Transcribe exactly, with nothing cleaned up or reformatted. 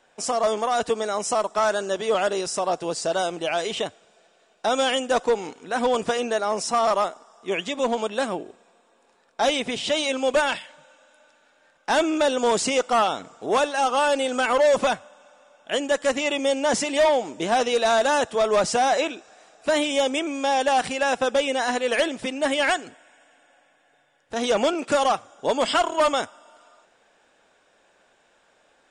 أنصار امرأة من أنصار قال النبي عليه الصلاة والسلام لعائشة: أما عندكم لهو فإن الأنصار يعجبهم اللهو، أي في الشيء المباح، أما الموسيقى والأغاني المعروفة عند كثير من الناس اليوم بهذه الآلات والوسائل فهي مما لا خلاف بين أهل العلم في النهي عنه، فهي منكرة ومحرمة.